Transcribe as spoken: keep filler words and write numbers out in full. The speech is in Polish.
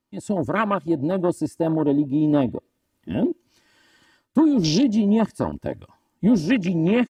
są w ramach jednego systemu religijnego. Nie? Tu już Żydzi nie chcą tego. Już Żydzi nie